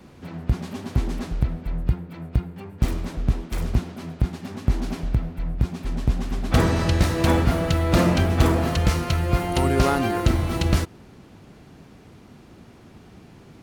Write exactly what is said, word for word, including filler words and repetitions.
Only one.